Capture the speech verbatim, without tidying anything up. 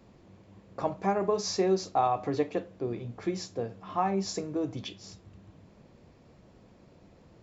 Comparable sales are projected to increase the high single digits